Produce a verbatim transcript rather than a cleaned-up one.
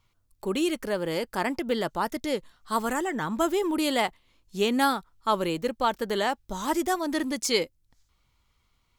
குடியிருக்கிறவரு current பில்ல பாத்துட்டு அவரால நம்பவே முடியல, ஏன்னா அவர் எதிர்பார்த்ததுல பாதி தான் வந்திருந்துச்சு.